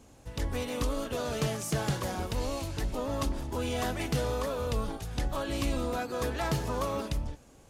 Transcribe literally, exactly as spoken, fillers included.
Only you I go love for.